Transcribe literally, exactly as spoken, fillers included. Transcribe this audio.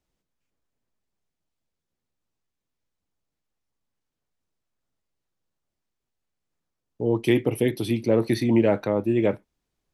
Ok, perfecto, sí, claro que sí. Mira, acabas de llegar